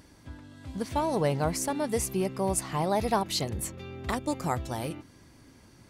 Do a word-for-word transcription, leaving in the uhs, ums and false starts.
The following are some of this vehicle's highlighted options: Apple CarPlay,